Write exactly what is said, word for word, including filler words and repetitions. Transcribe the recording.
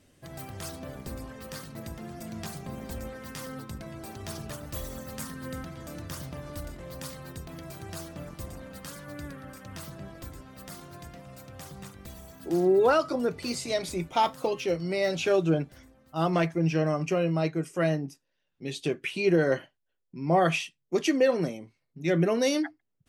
Welcome to P C M C Pop Culture Man Children. I'm Mike Bongiorno. I'm joining my good friend, Mister Peter Marsh. What's your middle name? Your middle name?